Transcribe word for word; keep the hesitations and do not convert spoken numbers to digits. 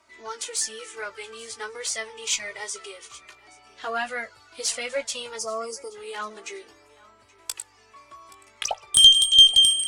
Once received Robinho's number seventy shirt as a gift. However, his favorite team has always been Real Madrid.